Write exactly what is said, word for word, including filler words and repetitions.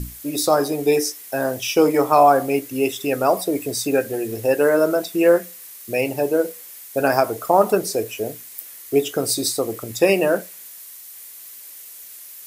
resizing this and show you how I made the H T M L. So you can see that there is a header element here, main header. Then I have a content section, which consists of a container,